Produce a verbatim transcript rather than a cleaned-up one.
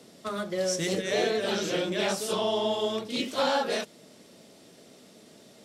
C'était un jeune garçon qui traverse